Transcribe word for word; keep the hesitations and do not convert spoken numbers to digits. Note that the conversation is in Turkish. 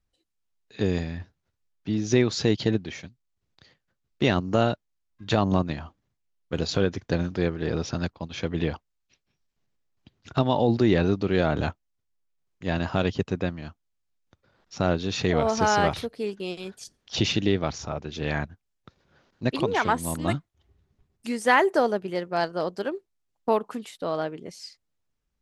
Ee, Bir Zeus heykeli düşün. Bir anda canlanıyor. Böyle söylediklerini duyabiliyor ya da seninle konuşabiliyor. Ama olduğu yerde duruyor hala. Yani hareket edemiyor. Sadece şey var, sesi Oha, var. çok ilginç. Kişiliği var sadece yani. Ne Bilmiyorum, konuşurdun aslında onunla? güzel de olabilir bu arada o durum. Korkunç da olabilir.